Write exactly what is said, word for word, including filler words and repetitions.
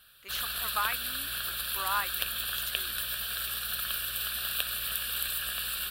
They shall provide me with bride maidens too.